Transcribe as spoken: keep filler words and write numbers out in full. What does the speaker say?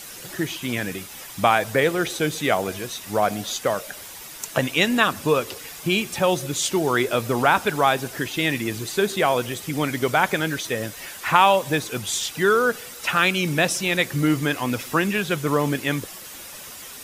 Christianity by Baylor sociologist Rodney Stark. And in that book, he tells the story of the rapid rise of Christianity. As a sociologist, he wanted to go back and understand how this obscure, tiny, messianic movement on the fringes of the Roman Empire